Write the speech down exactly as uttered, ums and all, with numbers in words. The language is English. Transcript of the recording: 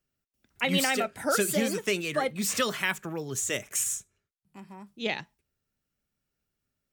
I you mean, sti- I'm a person. So here's the thing, Adrian. But... You still have to roll a six. Uh-huh. Yeah.